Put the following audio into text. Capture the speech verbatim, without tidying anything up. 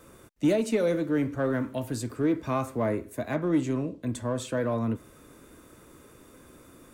The A T O Evergreen program offers a career pathway for Aboriginal and Torres Strait Islander